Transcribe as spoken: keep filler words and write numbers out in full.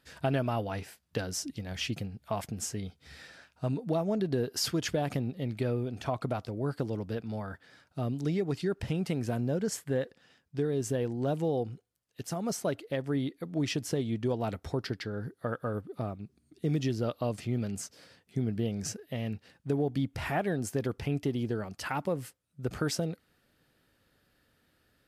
I know my wife does, you know, she can often see. Um, well, I wanted to switch back and, and go and talk about the work a little bit more. Um, Leah, with your paintings, I noticed that there is a level, it's almost like every, we should say you do a lot of portraiture or, or um, images of, of humans, human beings, and there will be patterns that are painted either on top of the person.